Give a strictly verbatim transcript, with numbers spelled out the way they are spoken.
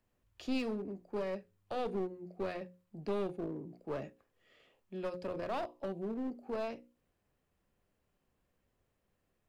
chiunque, ovunque, dovunque. Lo troverò ovunque